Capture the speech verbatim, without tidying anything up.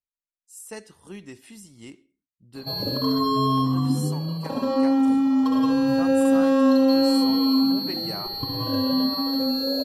sept rue des Fusillés, deux mille neuf cent quarante-quatre, vingt-cinq, deux cents, Montbéliard.